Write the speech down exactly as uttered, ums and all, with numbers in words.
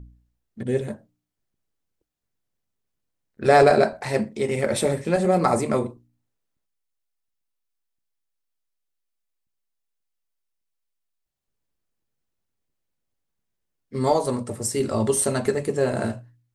غيرها. لا لا لا، هيب يعني هيبقى شكلها شبه المعازيم قوي. معظم التفاصيل اه. بص انا كده كده